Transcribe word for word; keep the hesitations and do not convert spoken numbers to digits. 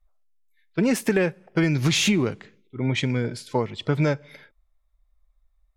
To nie jest tyle pewien wysiłek, który musimy stworzyć, pewne